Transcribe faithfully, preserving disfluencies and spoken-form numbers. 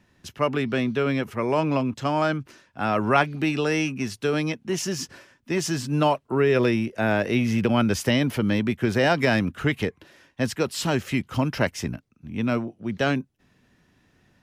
It's probably been doing it for a long, long time. Uh, rugby league is doing it. This is this is not really uh, easy to understand for me because our game, cricket, has got so few contracts in it. You know, we don't